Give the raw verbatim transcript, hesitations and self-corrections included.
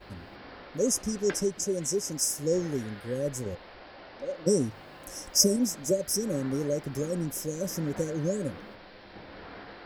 Most people take transition slowly and gradually. Not me. Change drops in on me like a blinding flash and without warning.